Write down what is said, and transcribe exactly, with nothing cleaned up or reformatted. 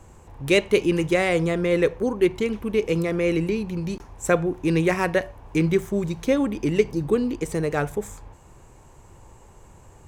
guerte ina jeeya ñamele ɓurɗe tengtude e ñamele leydi ndi saabu ina yahada e ndefuuji kewɗi e leƴƴi gonɗi e Sénégal foof